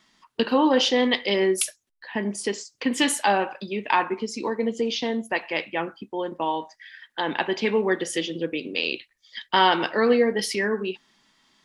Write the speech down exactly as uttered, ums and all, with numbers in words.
The coalition is consist, consists of youth advocacy organizations that get young people involved um, at the table where decisions are being made. Um, earlier this year, we